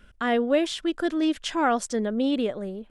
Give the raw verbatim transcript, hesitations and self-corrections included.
I wish we could leave Charleston immediately.